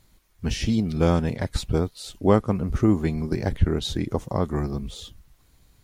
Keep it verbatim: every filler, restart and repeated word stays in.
Machine learning experts work on improving the accuracy of algorithms.